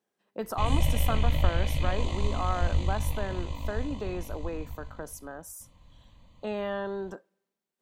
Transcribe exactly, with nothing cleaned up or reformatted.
It's almost December first, right? We are less than thirty days away for Christmas. And